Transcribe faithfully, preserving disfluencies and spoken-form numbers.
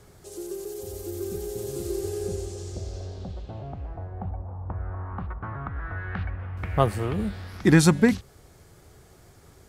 まず It is a big